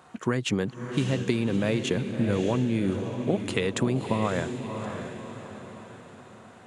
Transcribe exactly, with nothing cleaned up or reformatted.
regiment he had been a major, no one knew or cared to inquire.